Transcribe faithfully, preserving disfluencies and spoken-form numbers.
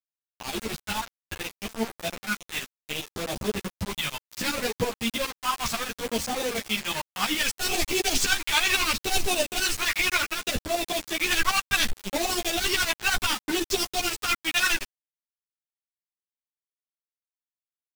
Ahí está el equipo Hernández, el corazón en un puño. Se abre el portillón, vamos a ver cómo sale Requino. Ahí está Requino, se han caído los tres de detrás. Requino Hernández puede conseguir el bote o la medalla de plata, luchando hasta el final.